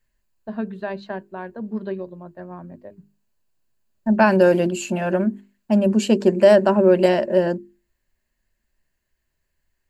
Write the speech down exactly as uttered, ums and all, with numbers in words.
Daha güzel şartlarda burada yoluma devam ederim. Ben de öyle düşünüyorum. Hani bu şekilde daha böyle